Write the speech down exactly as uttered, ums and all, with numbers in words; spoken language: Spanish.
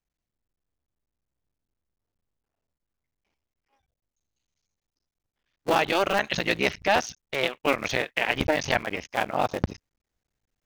Buah, yo, ran- o sea, yo diez K, eh, bueno, no sé, allí también se llama diez K, ¿no? Hacer diez.